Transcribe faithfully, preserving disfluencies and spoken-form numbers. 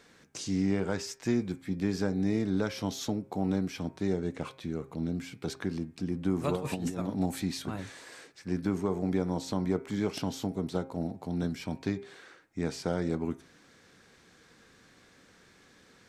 qui est restée depuis des années la chanson qu'on aime chanter avec Arthur, qu'on aime parce que les, les deux Votre voix vont bien, hein. mon fils, oui. Ouais. Les deux voix vont bien ensemble. Il y a plusieurs chansons comme ça qu'on, qu'on aime chanter. Il y a ça, il y a Bruxelles.